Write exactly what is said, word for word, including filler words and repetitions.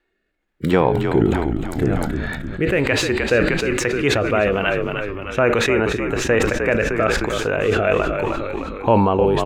Joo, Joo kyllä. kyllä, kyllä. Mitenkäs sitten itse kisapäivänä? Saiko siinä sitten seistä kädet taskussa ja ihailla, kun homma luistaa?